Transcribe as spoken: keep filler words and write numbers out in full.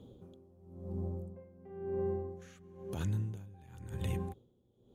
Spannender Lernerlebnis.